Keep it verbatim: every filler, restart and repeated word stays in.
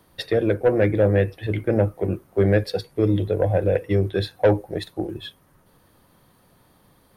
jälle kolmekilomeetrisel kõnnakul, kui metsast põldude vahele jõudes haukumist kuulis.